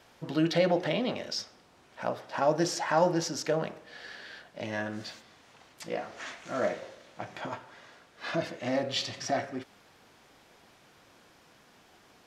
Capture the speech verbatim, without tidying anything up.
blue table painting is, how, how, this, how this is going. And yeah, all right, I've, I've edged exactly